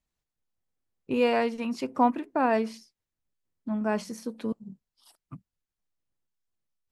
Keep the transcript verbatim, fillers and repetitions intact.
E aí a gente compra e faz. Não gasta isso tudo.